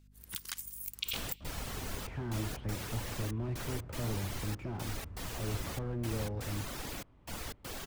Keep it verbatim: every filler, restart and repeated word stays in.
Cam played Doctor Michael Perlin from Jam, a recurring role in